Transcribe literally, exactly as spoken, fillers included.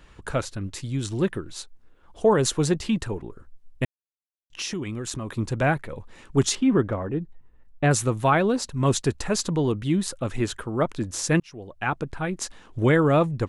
accustomed to use liquors. Horace was a teetotaler, and chewing or smoking tobacco, which he regarded as the vilest, most detestable abuse of his corrupted sensual appetites, whereof